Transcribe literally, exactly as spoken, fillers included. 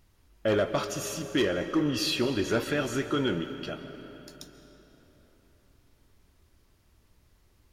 Elle a participé à la commission des affaires économiques.